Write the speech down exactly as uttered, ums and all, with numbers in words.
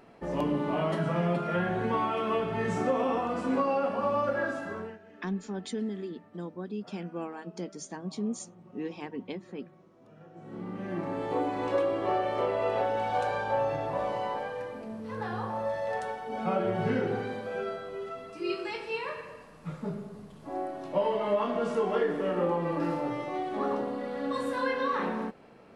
Unfortunately, nobody can warrant that the sanctions will have an effect. Hello. How do you do? Do you live here? Oh no, I'm just a wayfarer along the river.